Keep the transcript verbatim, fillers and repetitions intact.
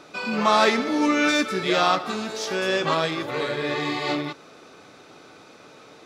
mai mult de atât ce mai vrei.